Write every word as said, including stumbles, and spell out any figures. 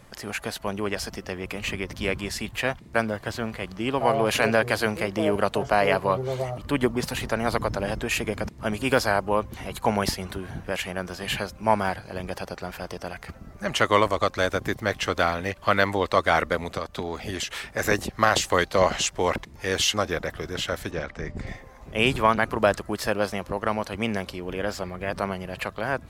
Központ gyógyászati tevékenységét kiegészítse. Rendelkezünk egy díjlovagló és rendelkezünk egy díjugrató pályával. Így tudjuk biztosítani azokat a lehetőségeket, amik igazából egy komoly szintű versenyrendezéshez ma már elengedhetetlen feltételek. Nem csak a lovakat lehetett itt megcsodálni, hanem volt agárbemutató is. Ez egy másfajta sport, és nagy érdeklődéssel figyelték. Így van, megpróbáltuk úgy szervezni a programot, hogy mindenki jól érezze magát, amennyire csak lehet.